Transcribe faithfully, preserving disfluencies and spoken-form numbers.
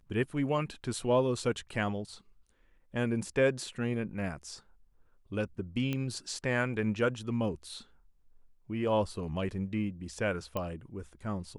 But if we want to swallow such camels, and instead strain at gnats, let the beams stand and judge the motes. We also might indeed be satisfied with the counsel.